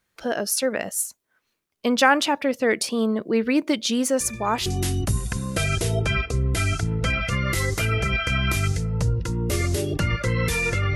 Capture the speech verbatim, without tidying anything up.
of service. In John chapter thirteen, we read that Jesus washed